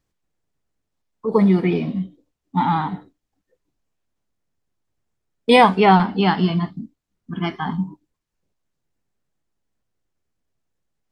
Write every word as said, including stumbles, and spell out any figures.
Oh, Conjuring. Ah, iya, iya, iya, iya ingat berkaitan.